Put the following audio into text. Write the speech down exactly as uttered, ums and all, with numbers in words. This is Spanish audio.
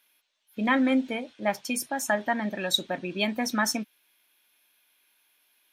Finalmente, las chispas saltan entre los supervivientes más importantes.